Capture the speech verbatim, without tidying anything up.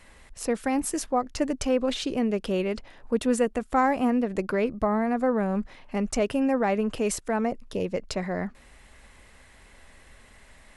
Sir Francis walked to the table she indicated, which was at the far end of the great barn of a room, and taking the writing-case from it, gave it to her.